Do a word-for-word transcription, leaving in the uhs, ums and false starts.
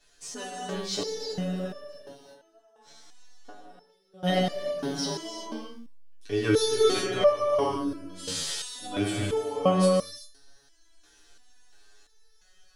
Et il y a aussi le